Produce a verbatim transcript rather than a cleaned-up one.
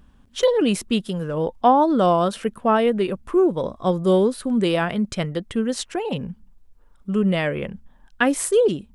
Generally speaking, though, all laws require the approval of those whom they are intended to restrain. Lunarian: I see.